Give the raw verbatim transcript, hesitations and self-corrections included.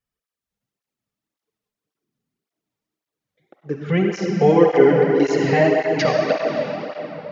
The prince ordered his head chopped off.